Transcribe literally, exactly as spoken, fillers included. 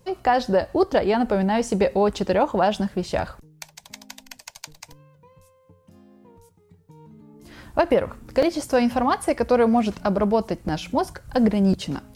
Каждое утро я напоминаю себе о четырех важных вещах. Во-первых, количество информации, которую может обработать наш мозг, ограничено.